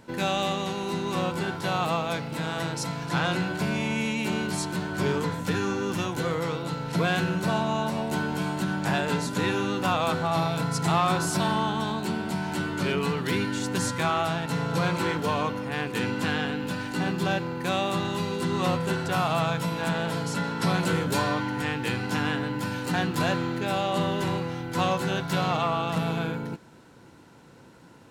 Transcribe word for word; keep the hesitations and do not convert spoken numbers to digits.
Go of the darkness and peace will fill the world when love has filled our hearts. Our song will reach the sky when we walk hand in hand and let go of the darkness. When we walk hand in hand and let go of the dark.